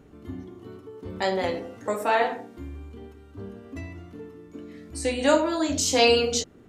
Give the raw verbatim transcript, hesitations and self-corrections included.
and then profile. So you don't really change